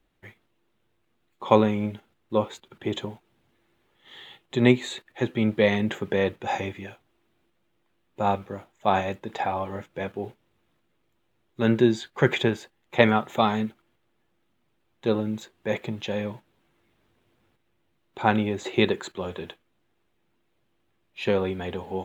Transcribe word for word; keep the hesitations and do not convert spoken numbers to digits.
Colleen lost a petal. Denise has been banned for bad behaviour. Barbara fired the Tower of Babel. Linda's cricketers came out fine. Dylan's back in jail. Pania's head exploded. Shirley made a whore.